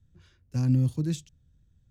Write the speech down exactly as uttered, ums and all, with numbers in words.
در نوع خودش